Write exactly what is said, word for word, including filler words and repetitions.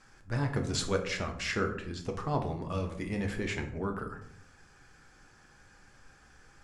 Back of the sweatshop shirt is the problem of the inefficient worker.